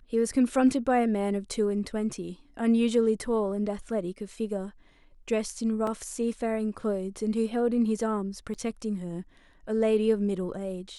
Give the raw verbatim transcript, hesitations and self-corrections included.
He was confronted by a man of two and twenty, unusually tall and athletic of figure, dressed in rough seafaring clothes, and who held in his arms, protecting her, a lady of middle age.